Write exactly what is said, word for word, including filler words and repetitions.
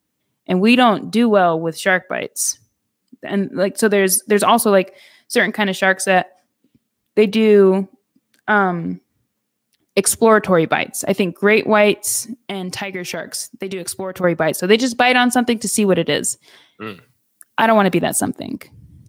And we don't do well with shark bites. And like, so there's, there's also like certain kind of sharks that they do um, exploratory bites. I think great whites and tiger sharks, they do exploratory bites. So they just bite on something to see what it is. Mm. I don't want to be that something.